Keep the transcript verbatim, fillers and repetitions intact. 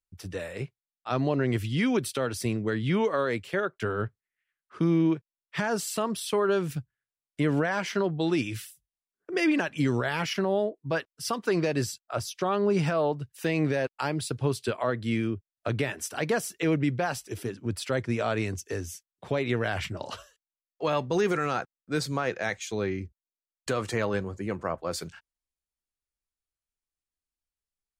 today. I'm wondering if you would start a scene where you are a character who has some sort of irrational belief, maybe not irrational, but something that is a strongly held thing that I'm supposed to argue against. I guess it would be best if it would strike the audience as quite irrational. Well, believe it or not, this might actually dovetail in with the improv lesson.